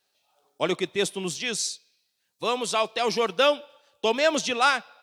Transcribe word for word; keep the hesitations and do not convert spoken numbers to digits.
Olha o que o texto nos diz. Vamos até o Jordão, tomemos de lá